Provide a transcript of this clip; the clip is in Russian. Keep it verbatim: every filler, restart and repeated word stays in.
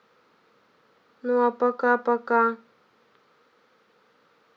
ну а пока пока